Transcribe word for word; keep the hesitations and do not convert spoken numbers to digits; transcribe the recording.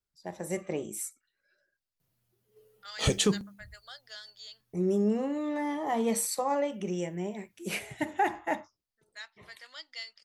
Você vai fazer três. Olha, Tchu. dá pra fazer uma gangue, hein? Menina, aí é só alegria, né? Aqui. Dá pra fazer uma gangue.